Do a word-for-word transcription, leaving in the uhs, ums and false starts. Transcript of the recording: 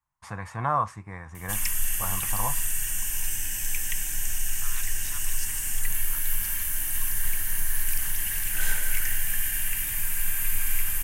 seleccionado, así que si querés puedes empezar vos.